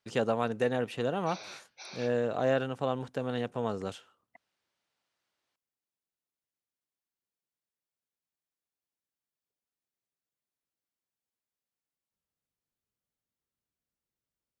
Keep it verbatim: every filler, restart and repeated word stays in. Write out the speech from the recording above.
Belki adam, hani, dener bir şeyler ama, eee, ayarını falan muhtemelen yapamazlar.